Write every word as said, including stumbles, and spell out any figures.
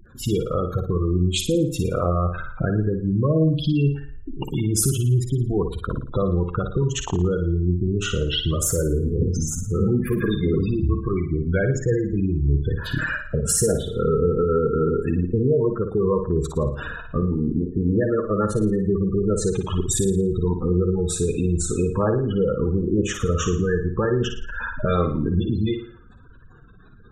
те, которые вы мечтаете, они такие маленькие и с очень низким бортиком. Там вот картошечку жареную не помешаешь на сале. Выпрыгивать. Выпрыгивать. Да, они скорее длинные такие. Саш, у меня вот какой вопрос к вам. Я, на самом деле, должен признаться, я только сегодня утром вернулся из Парижа. Вы очень хорошо знаете Париж.